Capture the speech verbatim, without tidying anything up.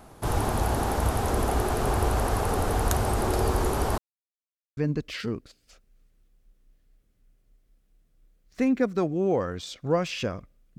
Even the truth. Think of the wars Russia,